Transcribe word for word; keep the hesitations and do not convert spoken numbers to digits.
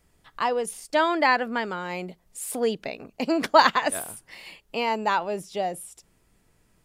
I was stoned out of my mind, sleeping in class. Yeah. And that was just